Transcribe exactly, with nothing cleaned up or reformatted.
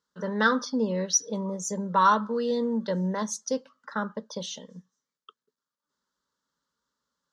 The Mountaineers in the Zimbabwean domestic competition.